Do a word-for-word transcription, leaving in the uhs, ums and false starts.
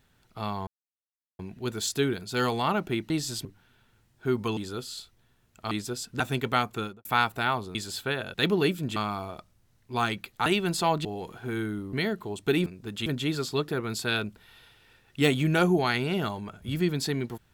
um, with the students. There are a lot of people Jesus, who believe Jesus. Uh, Jesus. I think about the, the five thousand Jesus fed. They believed in Jesus. Uh, like, I even saw people who miracles, but even, the, even Jesus looked at them and said, yeah, you know who I am. You've even seen me perform.